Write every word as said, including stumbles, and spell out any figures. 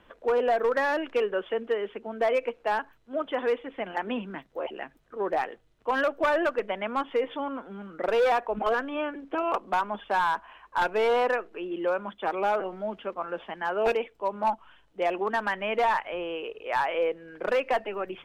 escuela rural que el docente de secundaria que está muchas veces en la misma escuela rural. Con lo cual lo que tenemos es un, un reacomodamiento, vamos a, a ver, y lo hemos charlado mucho con los senadores, cómo de alguna manera eh, en recategorizar